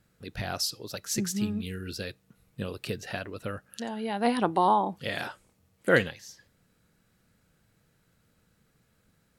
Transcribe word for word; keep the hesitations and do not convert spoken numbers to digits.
passed. So it was like sixteen mm-hmm. years that, you know, the kids had with her. Yeah, yeah, they had a ball. Yeah, very nice.